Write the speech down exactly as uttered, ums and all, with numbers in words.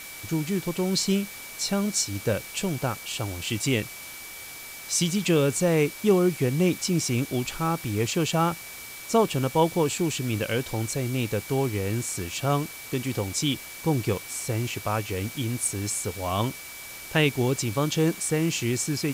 驻日托中心枪击的重大伤亡事件。袭击者在幼儿园内进行无差别射杀，造成了包括数十名的儿童在内的多人死伤。根据统计，共有三十八人因此死亡。泰国警方称，三十四岁